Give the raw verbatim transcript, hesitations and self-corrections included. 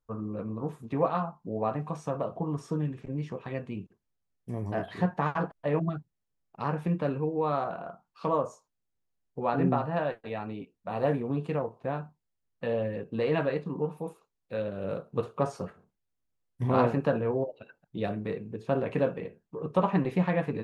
ال- الروف دي وقع، وبعدين كسر بقى كل الصين اللي في النيش والحاجات دي. يا نهار آه، اسود. خدت علقه يومها. عارف انت اللي هو خلاص. وبعدين مم. بعدها يعني بعدها بيومين كده وبتاع، آه لقينا بقيه الارفف آه بتتكسر. عارف اه. انت اللي هو يعني ب- بتفلق كده ب- اتضح ان في حاجه في